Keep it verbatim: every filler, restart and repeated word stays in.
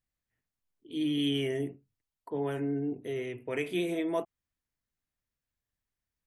Y como en, eh, por X motivo